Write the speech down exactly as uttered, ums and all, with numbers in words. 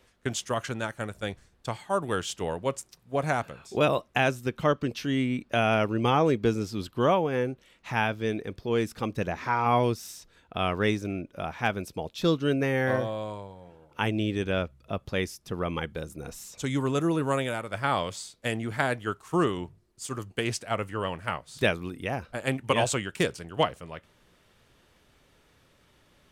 construction, that kind of thing, to hardware store? What's what happens? Well, as the carpentry uh, remodeling business was growing, having employees come to the house, uh, raising, uh, having small children there, oh. I needed a, a place to run my business. So you were literally running it out of the house, and you had your crew sort of based out of your own house. Yeah, yeah. And but yeah. also your kids and your wife, and like.